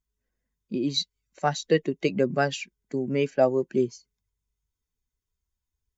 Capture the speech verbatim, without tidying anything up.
it is faster to take the bus to Mayflower Place